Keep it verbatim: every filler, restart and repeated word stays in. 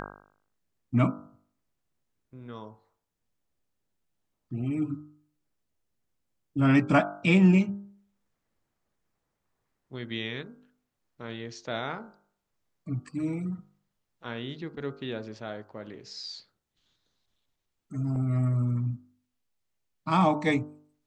¿No? No. La letra L. Muy bien. Ahí está. Ok. Ahí yo creo que ya se sabe cuál es. Uh, ah, ok.